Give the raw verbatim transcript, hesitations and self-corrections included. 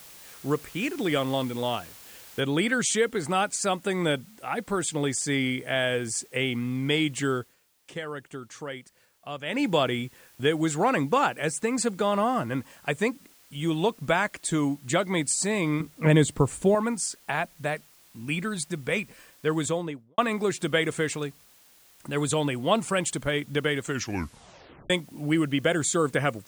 repeatedly on London Live that leadership is not something that I personally see as a major character trait of anybody that was running. But as things have gone on, and I think you look back to Jagmeet Singh and his performance at that leaders' debate. There was only one English debate officially. There was only one French debate, debate officially. I think we would be better served to have